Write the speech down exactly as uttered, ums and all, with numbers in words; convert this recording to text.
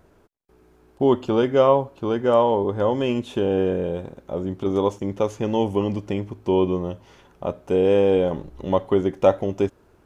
Pô, que legal, que legal. Realmente, é, as empresas elas têm que estar se renovando o tempo todo, né? Até uma coisa que está acontecendo.